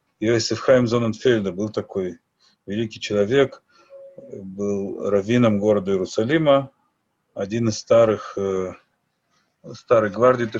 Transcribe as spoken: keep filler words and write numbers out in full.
Йосеф Хаим Зоненфельда был такой великий человек, был раввином города Иерусалима, один из старых, старой гвардии,